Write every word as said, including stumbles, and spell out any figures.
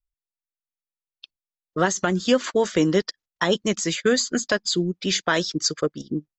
Was man hier vorfindet, eignet sich höchstens dazu, die Speichen zu verbiegen.